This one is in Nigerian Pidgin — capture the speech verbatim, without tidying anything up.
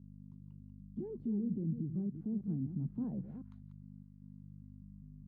twenty wey dem divide four times na five.